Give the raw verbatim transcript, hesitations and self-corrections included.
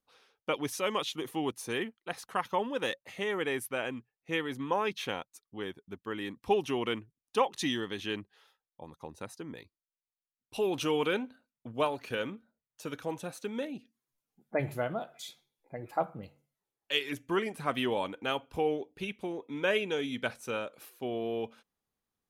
But with so much to look forward to, let's crack on with it. Here it is then. Here is my chat with the brilliant Paul Jordan, Doctor Eurovision, on The Contest and Me. Paul Jordan, welcome to The Contest and Me. Thank you very much. Thank you for having me. It is brilliant to have you on. Now, Paul, people may know you better for